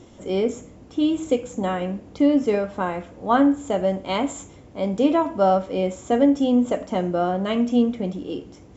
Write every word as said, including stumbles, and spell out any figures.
is T six nine two zero five one seven S and date of birth is seventeen September nineteen twenty-eight.